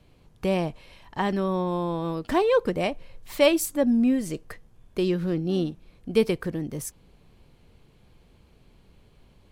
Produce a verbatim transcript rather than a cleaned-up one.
で、あのー、慣用句で face the music っていう風に出てくるんです。